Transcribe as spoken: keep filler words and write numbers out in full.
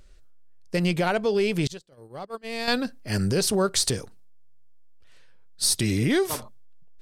then you got to believe he's just a rubber man, and this works too. Steve?